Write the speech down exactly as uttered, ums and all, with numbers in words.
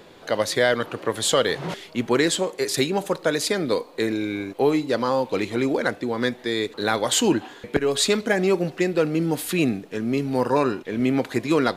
capacidad de nuestros profesores y por eso eh, seguimos fortaleciendo el hoy llamado Colegio Ligüera, antiguamente Lago Azul, pero siempre han ido cumpliendo el mismo fin, el mismo rol, el mismo objetivo en la